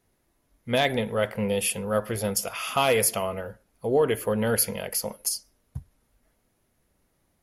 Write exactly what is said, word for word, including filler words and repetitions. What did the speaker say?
Magnet recognition represents the highest honor awarded for nursing excellence.